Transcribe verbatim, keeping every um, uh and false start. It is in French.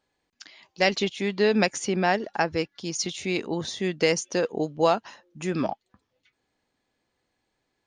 L'altitude maximale avec est située au sud-est au bois du Mont.